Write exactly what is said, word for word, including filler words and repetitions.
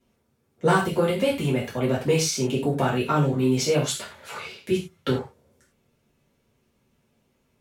Laatikoiden vetimet olivat messinki, kupari, alumiiniseosta. Voi vittu.